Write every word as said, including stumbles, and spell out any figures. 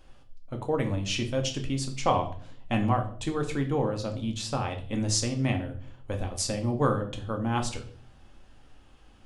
Accordingly, she fetched a piece of chalk, and marked two or three doors on each side in the same manner, without saying a word to her master.